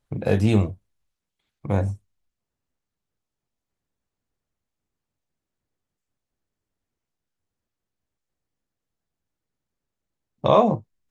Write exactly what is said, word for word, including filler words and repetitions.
من قديمه. ما- اه